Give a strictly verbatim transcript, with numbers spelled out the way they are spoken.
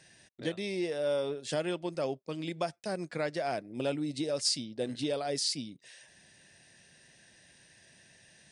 Jadi uh, Syahril pun tahu penglibatan kerajaan melalui G L C dan G L I C